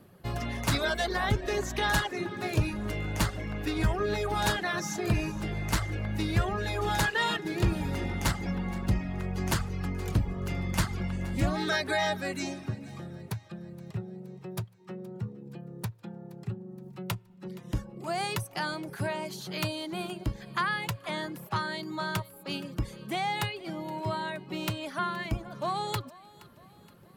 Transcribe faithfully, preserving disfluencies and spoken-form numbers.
You are the light that's guiding me, the only one I see, the only one I need. You're my gravity. Waves come crashing in, I can't find my feet. There you are behind. Hold